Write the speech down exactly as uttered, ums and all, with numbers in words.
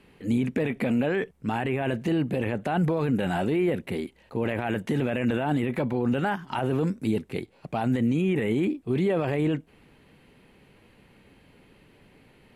நீர்ப்பெருக்கங்கள் மாரி காலத்தில் பெருகத்தான் போகின்றன, அது இயற்கை. கோடை காலத்தில் வறண்டுதான் இருக்க போகின்றன, அதுவும் இயற்கை. அப்ப அந்த நீரை உரிய வகையில்